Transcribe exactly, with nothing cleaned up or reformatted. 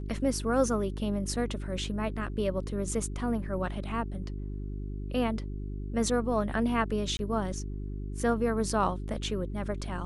If Miss Rosalie came in search of her, she might not be able to resist telling her what had happened. And, miserable and unhappy as she was, Sylvia resolved that she would never tell.